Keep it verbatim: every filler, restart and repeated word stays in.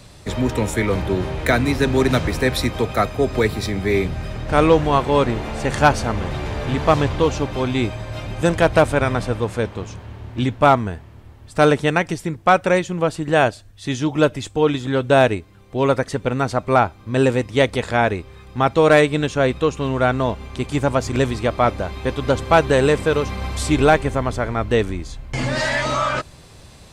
των φίλων του. Κανείς δεν μπορεί να πιστέψει το κακό που έχει συμβεί. Καλό μου αγόρι, σε χάσαμε. Λυπάμαι τόσο πολύ. Δεν κατάφερα να σε δω φέτος. Λυπάμαι. Στα Λεχενά και στην Πάτρα ήσουν βασιλιάς. Στη ζούγκλα της πόλης λιοντάρι, που όλα τα ξεπερνάς απλά, με λεβεντιά και χάρη. Μα τώρα έγινες ο αητός στον ουρανό και εκεί θα βασιλεύεις για πάντα, πέτοντας πάντα ελεύθερος ψηλά και θα μας αγναντεύεις.